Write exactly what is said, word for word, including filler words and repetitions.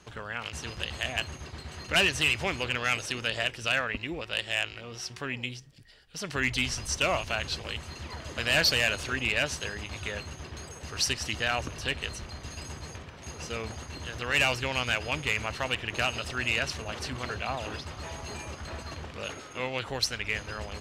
look around and see what they had. But I didn't see any point looking around to see what they had because I already knew what they had, and it was some pretty neat, it was some pretty decent stuff actually. Like they actually had a three D S there you could get for sixty thousand tickets. So at the rate I was going on that one game, I probably could have gotten a three D S for like two hundred dollars. But oh, of course, then again, they're only